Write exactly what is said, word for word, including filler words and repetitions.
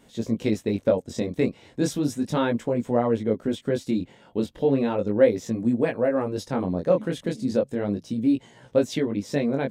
just in case they felt the same thing. This was the time twenty-four hours ago Chris Christie was pulling out of the race, and we went right around this time. I'm like, oh, Chris Christie's up there on the T V. Let's hear what he's saying. Then I